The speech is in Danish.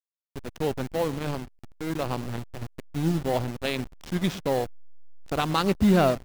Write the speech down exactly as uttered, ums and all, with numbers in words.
Peter Thorup, han går jo med ham, føler ham, han kan vide, hvor han rent psykisk står. Så der er mange af de her